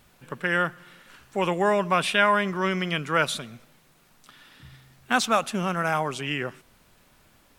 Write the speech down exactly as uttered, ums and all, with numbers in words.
Prepare for the world by showering, grooming, and dressing. That's about two hundred hours a year.